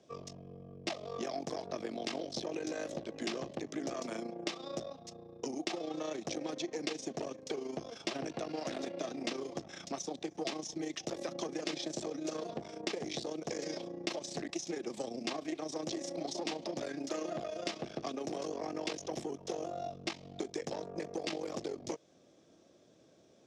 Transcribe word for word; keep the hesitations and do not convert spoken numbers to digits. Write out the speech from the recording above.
Hier encore t'avais mon nom sur les lèvres, depuis là t'es plus la même. Où qu'on aille, tu m'as dit aimer c'est pas tout. Rien n'est à moi, rien n'est à nous. Ma santé pour un smic, je préfère crever riche et solo. Page zone air, cross celui qui se met devant. Ma vie dans un disque, mon sang dans ton bendo. Un homme mort, un homme reste en photo. De tes hôtes n'est pour mourir de beau.